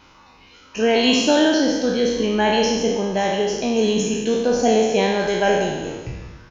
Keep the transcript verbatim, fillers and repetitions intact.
Realizó los estudios primarios y secundarios en el Instituto Salesiano de Valdivia.